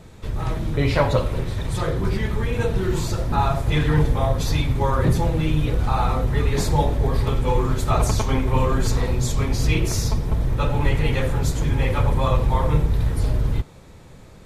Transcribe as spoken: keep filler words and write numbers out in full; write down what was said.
Um, Can you shout up, please? Sorry, would you agree that there's a failure in democracy where it's only uh, really a small portion of voters, that's swing voters in swing seats, that will make any difference to the makeup of a parliament?